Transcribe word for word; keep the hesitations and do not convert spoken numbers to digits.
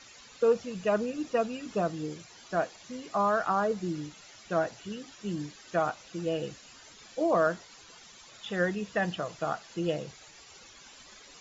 Go to w w w dot triv dot g c dot c a or charity central dot c a.